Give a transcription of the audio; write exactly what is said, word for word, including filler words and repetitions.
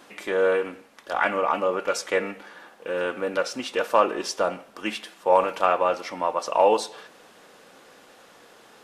Der eine oder andere wird das kennen. Wenn das nicht der Fall ist, dann bricht vorne teilweise schon mal was aus.